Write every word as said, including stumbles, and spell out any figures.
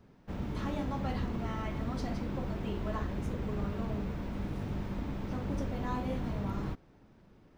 ถ้ายังต้องไปทำงานยังต้องใช้ชีวิตปกติเวลาหนังสือกูน้อยลงแล้วกูจะไปได้ได้ยังไงวะ